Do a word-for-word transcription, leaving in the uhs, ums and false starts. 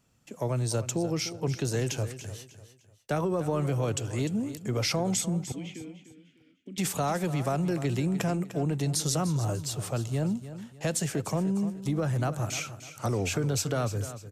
organisatorisch und gesellschaftlich. Darüber wollen wir heute reden, über Chancen und die Frage, wie Wandel gelingen kann, ohne den Zusammenhalt zu verlieren. Herzlich willkommen, lieber Herr Nappasch. Hallo. Schön, dass du da bist.